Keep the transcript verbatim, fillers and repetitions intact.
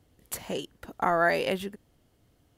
tape. All right, as you